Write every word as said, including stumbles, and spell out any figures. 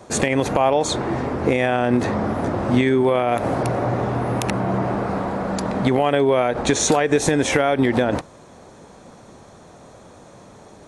Stainless bottles, and you uh, you want to uh, just slide this in the shroud and you're done.